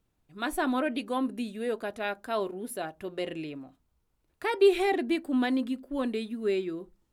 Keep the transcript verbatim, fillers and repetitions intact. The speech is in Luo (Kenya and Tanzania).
ma samoro digomb dhi yweyo kata kao rusa to ber limo. Ka diher dhi kuma nigi kuonde yweyo,